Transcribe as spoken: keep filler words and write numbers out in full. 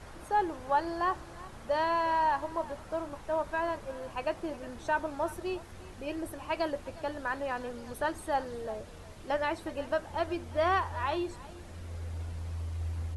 مسلسل ولا ده هما بيختاروا محتوى فعلا الحاجات اللي الشعب المصري بيلمس الحاجة اللي بتتكلم عنه. يعني مسلسل لن أعيش في جلباب أبي ده عايش